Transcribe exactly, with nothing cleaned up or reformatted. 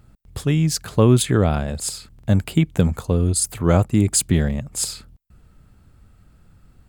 Please close your eyes and keep them closed throughout the experience.